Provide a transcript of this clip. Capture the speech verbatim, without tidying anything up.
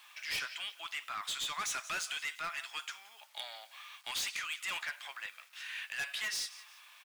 du chaton au départ. Ce sera sa base de départ et de retour en, en sécurité en cas de problème. La pièce